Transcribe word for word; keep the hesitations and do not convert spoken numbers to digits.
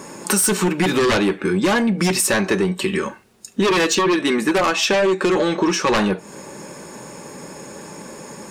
sıfır bir dolar yapıyor. Yani bir sente denk geliyor. Liraya çevirdiğimizde de aşağı yukarı on kuruş falan yapıyor.